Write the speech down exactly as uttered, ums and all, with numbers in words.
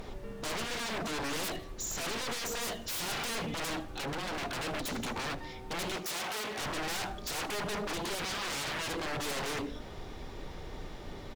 பதினேழாம் தேதியில சர்வதேச சாக்லேட் தினம் அப்படின்னு நம்ம கடைபிடிச்சுட்டு இருக்கோம். இன்னைக்கு சாக்லேட் அப்படின்னா சாக்லேட்டும் பிடிக்காதவங்க யாருக்கும் இருக்க முடியாது.